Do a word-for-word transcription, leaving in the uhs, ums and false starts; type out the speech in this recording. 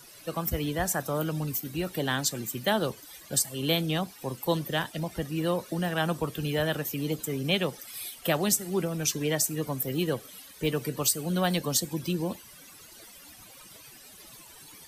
concedidas a todos los municipios que la han solicitado. Los aguileños, por contra, hemos perdido una gran oportunidad de recibir este dinero, que a buen seguro nos hubiera sido concedido, pero que por segundo año consecutivo